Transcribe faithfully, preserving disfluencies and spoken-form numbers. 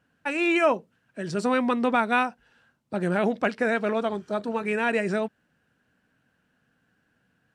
Aguillo, el Soso me mandó para acá para que me hagas un parque de pelota con toda tu maquinaria y se